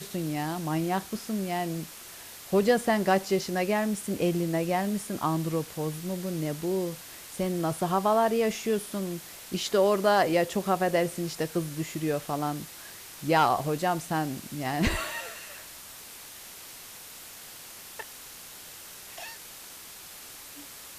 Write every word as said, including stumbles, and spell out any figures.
ya? Manyak mısın yani? Hoca sen kaç yaşına gelmişsin? elline gelmişsin. Andropoz mu bu? Ne bu? Sen nasıl havalar yaşıyorsun? İşte orada ya çok affedersin işte kız düşürüyor falan. Ya hocam sen yani